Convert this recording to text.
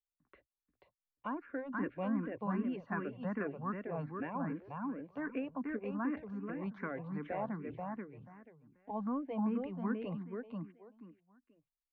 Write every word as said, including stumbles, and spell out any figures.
I've heard that when employees have a better work-life balance, they're able to relax and recharge their batteries. Although they may be working